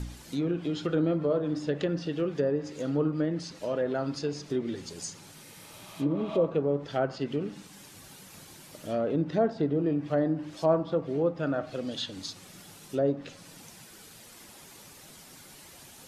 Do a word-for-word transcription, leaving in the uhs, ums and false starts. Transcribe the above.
you will you should remember in second schedule there is emoluments or allowances privileges. We will talk about third schedule. Uh, in third schedule you will find forms of oath and affirmations like